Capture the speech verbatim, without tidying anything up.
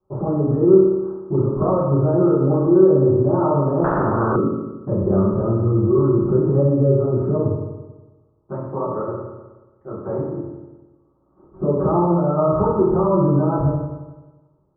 Tony Davis was a product designer at One Beer and is now the master brewer at Downtown Joey Brewery. It's great to have you guys on the show. Thanks a lot, brother. Oh, thank you. So, Colin, uh, unfortunately, Colin did not have